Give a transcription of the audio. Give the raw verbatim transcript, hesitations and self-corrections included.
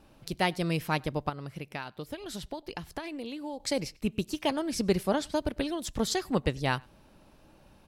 κοιτάει και με υφάκια από πάνω μέχρι κάτω. Θέλω να σας πω ότι αυτά είναι λίγο, ξέρεις, τυπικοί κανόνες συμπεριφοράς που θα έπρεπε λίγο να τους προσέχουμε, παιδιά.